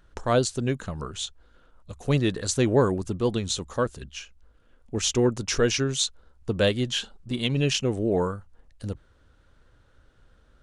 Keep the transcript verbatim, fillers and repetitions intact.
prized the newcomers, acquainted as they were with the buildings of Carthage, where stored the treasures, the baggage, the ammunition of war, and the